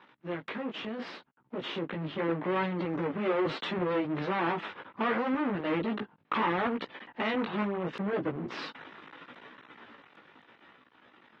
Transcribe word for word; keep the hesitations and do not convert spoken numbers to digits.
Their coaches, which you can hear grinding the wheels two leagues off, are illuminated, carved, and hung with ribbons.